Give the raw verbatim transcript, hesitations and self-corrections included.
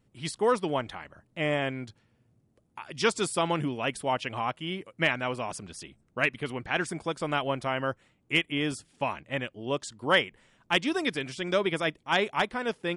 he scores the one-timer. And just as someone who likes watching hockey, man, that was awesome to see, right? Because when Pettersson clicks on that one-timer, it is fun, and it looks great. I do think it's interesting, though, because I I, I kind of think